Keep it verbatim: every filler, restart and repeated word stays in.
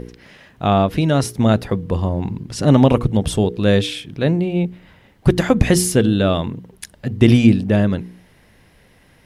آه في ناس ما تحبهم، بس أنا مرة كنت مبسوط. ليش؟ لأني كنت أحب حس الدليل دائما.